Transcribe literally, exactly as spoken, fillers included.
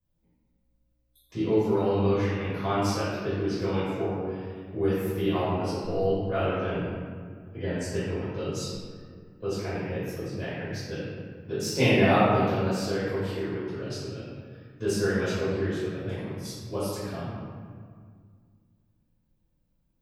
the overall emotion and concept that he was going for with the album as a whole, rather than, again, sticking with those those kind of hits, those bangers that, that stand out, but don't necessarily cohere with the rest of it. This very much coheres with, I think, what's, what's to come.